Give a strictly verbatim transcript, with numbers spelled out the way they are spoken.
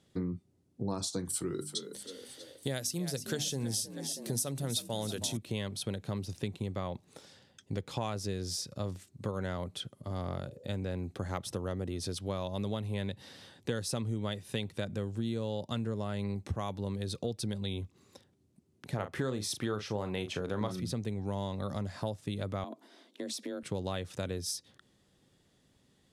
and lasting fruit. Yeah, it seems that Christians can sometimes fall into two camps when it comes to thinking about the causes of burnout uh, and then perhaps the remedies as well. On the one hand, there are some who might think that the real underlying problem is ultimately kind of purely spiritual in nature. There must be something wrong or unhealthy about your spiritual life that is